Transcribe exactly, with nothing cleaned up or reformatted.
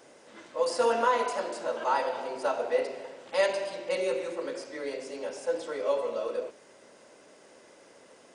Oh, so in my attempt to liven things up a bit, and to keep any of you from experiencing a sensory overload of